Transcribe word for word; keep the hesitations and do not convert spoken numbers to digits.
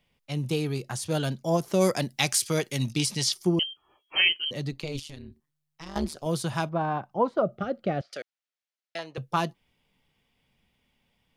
And Dairy as well, an author, an expert in business, food, education, and also have a also a podcaster. And the pod